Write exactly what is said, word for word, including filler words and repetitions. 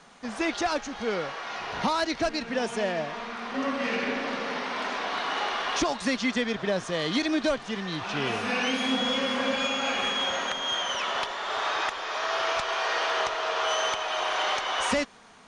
Zeki Açuk'u. Harika bir plase. Çok zekice bir plase. yirmi dört yirmi iki. Set